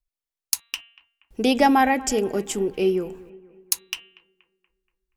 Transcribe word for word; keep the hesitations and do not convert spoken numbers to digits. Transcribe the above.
Ndiga marateng' ochung' e yo.